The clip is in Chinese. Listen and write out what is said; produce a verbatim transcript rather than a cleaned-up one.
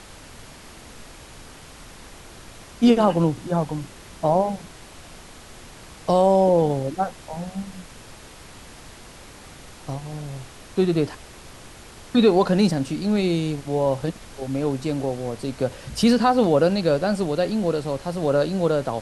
一号公路，一号公路。哦哦，那哦哦，对对对，对对，我肯定想去，因为我很久没有见过我这个。其实他是我的那个，但是我在英国的时候，他是我的英国的导